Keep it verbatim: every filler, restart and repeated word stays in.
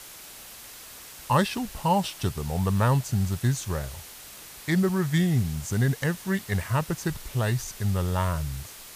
I shall pasture them on the mountains of Israel, in the ravines and in every inhabited place in the land.